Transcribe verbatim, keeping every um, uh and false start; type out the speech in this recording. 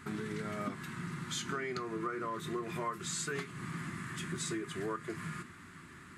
The uh, screen on the radar is a little hard to see, but you can see it's working.